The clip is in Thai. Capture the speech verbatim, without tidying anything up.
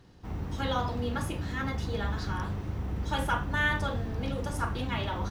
พลอยรอตรงนี้มาสิบห้านาทีแล้วนะคะพลอยซับหน้าจนไม่รู้จะซับยังไงแล้ว